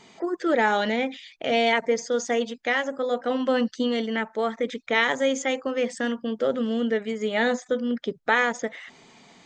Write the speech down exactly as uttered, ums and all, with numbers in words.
cultural, né? É a pessoa sair de casa, colocar um banquinho ali na porta de casa e sair conversando com todo mundo da vizinhança, todo mundo que passa.